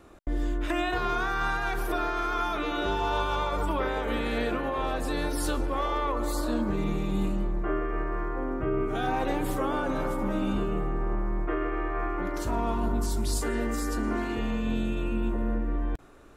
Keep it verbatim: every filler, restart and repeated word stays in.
Some sense to me.